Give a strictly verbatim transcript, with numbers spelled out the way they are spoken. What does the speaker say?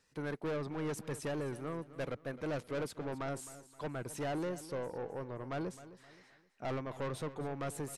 tener cuidados muy especiales, ¿no? De repente las flores como más comerciales o, o, o normales, a lo mejor son como más sensibles